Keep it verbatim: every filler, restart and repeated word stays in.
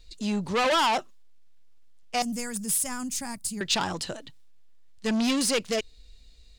you grow up, and there's the soundtrack to your childhood. The music that